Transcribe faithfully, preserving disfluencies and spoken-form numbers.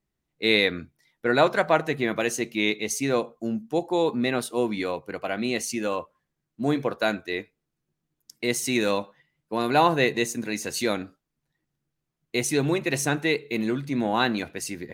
Eh, pero la otra parte que me parece que ha sido un poco menos obvio, pero para mí ha sido muy importante, ha sido, cuando hablamos de descentralización, ha sido muy interesante en el último año específico,